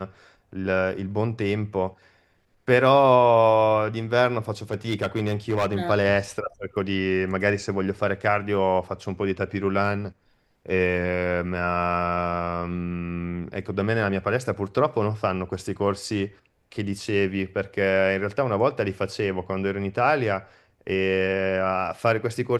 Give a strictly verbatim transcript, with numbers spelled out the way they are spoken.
il, il buon tempo, però d'inverno faccio fatica, quindi anch'io vado in Eh, palestra, cerco di, magari se voglio fare cardio faccio un po' di tapis roulant. Eh, ma, mm, ecco, da me nella mia palestra purtroppo non fanno questi corsi che dicevi, perché in realtà una volta li facevo quando ero in Italia e a fare questi corsi